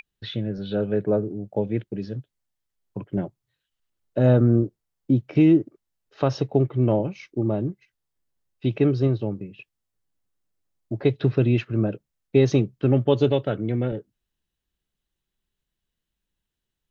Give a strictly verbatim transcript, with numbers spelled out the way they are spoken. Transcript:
chinesas já veio de lá o Covid, por exemplo, porque não? Ahm, e que faça com que nós, humanos, fiquemos em zombies. O que é que tu farias primeiro? É assim, tu não podes adotar nenhuma.